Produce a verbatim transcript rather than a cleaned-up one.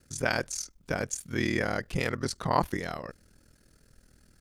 That's that's the uh, cannabis coffee hour.